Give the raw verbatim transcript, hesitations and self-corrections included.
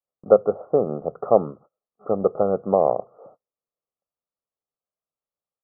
that the thing had come from the planet Mars.